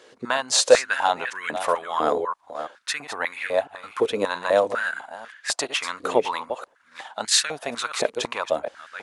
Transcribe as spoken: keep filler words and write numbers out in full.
Men stay the hand of ruin for a while, tinkering here and putting in a nail there, stitching and cobbling, and so things are kept together,